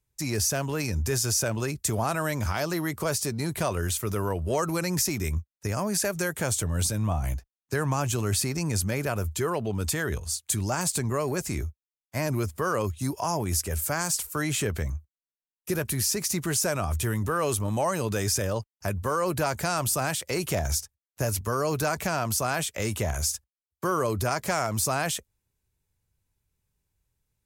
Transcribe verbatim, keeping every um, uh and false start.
The assembly and disassembly to honoring highly requested new colors for their award-winning seating, they always have their customers in mind. Their modular seating is made out of durable materials to last and grow with you. And with Burrow, you always get fast, free shipping. Get up to sixty percent off during Burrow's Memorial Day sale at burrow.com slash ACAST. That's burrow.com slash ACAST. burrow.com slash